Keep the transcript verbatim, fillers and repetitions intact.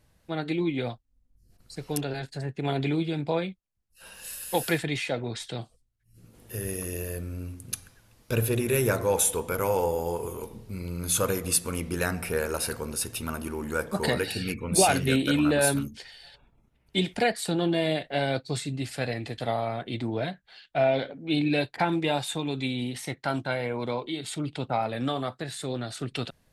Settimana di luglio, seconda, terza settimana di luglio in poi? O preferisci agosto? Ehm, Preferirei agosto, però mm, sarei disponibile anche la seconda settimana di luglio. Ecco, Ok, lei che mi consiglia guardi, per una il, questione? il prezzo non è eh, così differente tra i due, eh, il, cambia solo di settanta euro i- sul totale, non a persona, sul totale.